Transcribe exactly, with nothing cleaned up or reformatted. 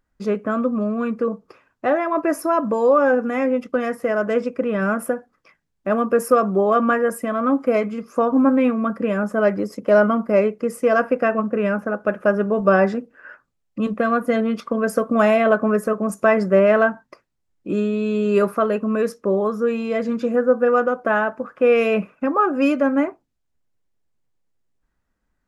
ajeitando muito. Ela é uma pessoa boa, né? A gente conhece ela desde criança. É uma pessoa boa, mas assim, ela não quer de forma nenhuma criança. Ela disse que ela não quer, que se ela ficar com a criança, ela pode fazer bobagem. Então, assim, a gente conversou com ela, conversou com os pais dela, e eu falei com meu esposo, e a gente resolveu adotar, porque é uma vida, né?